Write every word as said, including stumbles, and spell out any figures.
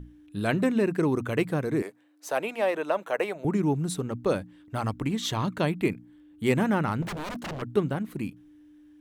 லண்டன்ல இருக்கிற ஒரு கடைக்காரரு சனி ஞாயிறெல்லாம் கடைய மூடிருவோம்னு சொன்னப்ப நான் அப்படியே ஷாக் ஆயிட்டேன், ஏன்னா நான் அந்த வாரத்துல மட்டும் தான் ஃப்ரீ.